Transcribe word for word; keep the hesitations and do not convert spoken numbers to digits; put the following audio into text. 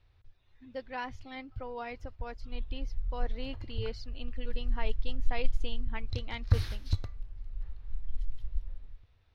The grassland provides opportunities for recreation, including hiking, sightseeing, hunting, and fishing.